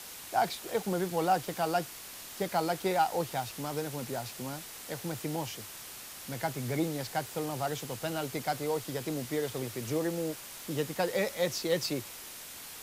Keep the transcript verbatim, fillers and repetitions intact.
Εντάξει, έχουμε πει πολλά και καλά και, καλά και όχι άσχημα, δεν έχουμε πει άσχημα. Έχουμε θυμώσει. Με κάτι γκρίνιες, κάτι θέλω να βαρέσω το πέναλτι, κάτι όχι γιατί μου πήρε στο γλυφιτζούρι μου. Γιατί, ε, έτσι, έτσι.